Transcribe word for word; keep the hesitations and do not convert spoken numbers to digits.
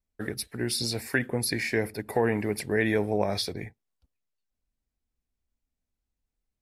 targets produces a frequency shift according to its radial velocity.